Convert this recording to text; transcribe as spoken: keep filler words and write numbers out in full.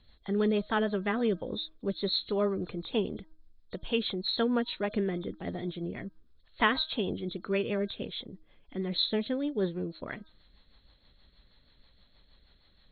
and when they thought of the valuables which the storeroom contained, the patience so much recommended by the engineer fast changed into great irritation, and there certainly was room for it.